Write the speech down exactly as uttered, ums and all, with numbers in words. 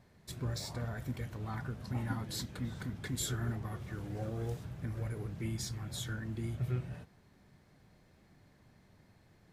Expressed, uh, I think at the locker cleanout, some con con concern about your role and what it would be, some uncertainty. Mm-hmm.